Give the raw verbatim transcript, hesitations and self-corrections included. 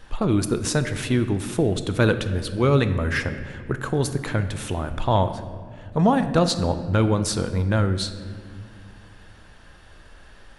Suppose that the centrifugal force developed in this whirling motion would cause the cone to fly apart, and why it does not, no one certainly knows.